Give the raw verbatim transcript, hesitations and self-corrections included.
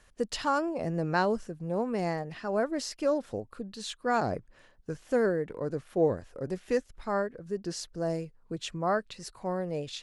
The tongue and the mouth of no man, however skillful, could describe the third or the fourth or the fifth part of the display which marked his coronation.